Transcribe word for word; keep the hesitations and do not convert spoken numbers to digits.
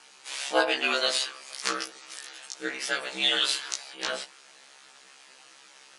Well, I've been doing this for thirty-seven years, yes.